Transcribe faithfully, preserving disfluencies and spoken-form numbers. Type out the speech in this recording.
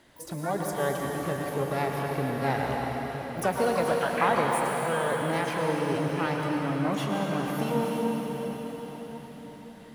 to more discouragement because we feel bad for feeling bad. And so I feel like as like an artist, we're naturally inclined to be more emotional, more feeling,